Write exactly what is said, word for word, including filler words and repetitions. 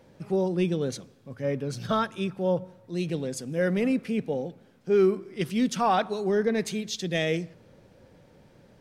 equal legalism, okay? Does not equal legalism. There are many people who, if you taught what we're going to teach today,